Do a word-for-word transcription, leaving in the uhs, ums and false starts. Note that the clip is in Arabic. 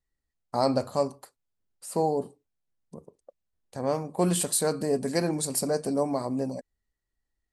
عندك هالك، ثور، تمام. كل الشخصيات دي ده غير المسلسلات اللي هم عاملينها.